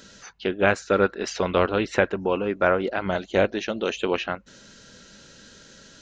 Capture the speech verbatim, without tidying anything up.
که قصد دارد استانداردهای سطح بالایی برای عملکردشان داشته باشند.